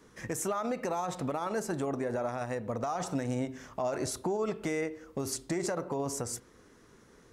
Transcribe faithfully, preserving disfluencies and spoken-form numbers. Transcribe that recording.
Islamic राष्ट्र बनाने से जोड़ दिया जा रहा है, बर्दाश्त नहीं। और स्कूल के उस टीचर को